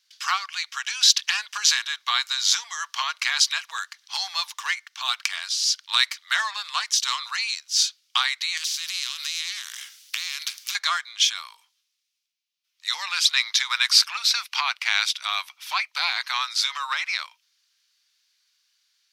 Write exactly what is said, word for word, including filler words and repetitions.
Proudly produced and presented by the Zoomer Podcast Network, home of great podcasts like Marilyn Lightstone Reads, Idea City on the Air, and The Garden Show. You're listening to an exclusive podcast of Fight Back on Zoomer Radio.